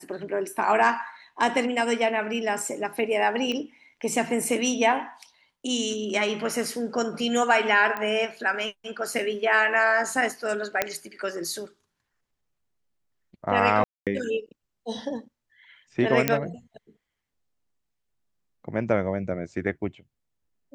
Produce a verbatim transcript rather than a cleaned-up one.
Por ejemplo, ahora ha terminado ya en abril la, la Feria de Abril, que se hace en Sevilla, y ahí pues es un continuo bailar de flamenco, sevillanas, ¿sabes? Todos los bailes típicos del sur. Ah, okay. Sí, coméntame. Coméntame, coméntame, sí te escucho.